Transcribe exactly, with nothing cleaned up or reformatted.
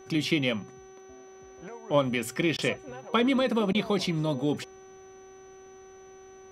исключением. Он без крыши. Помимо этого, в них очень много общего.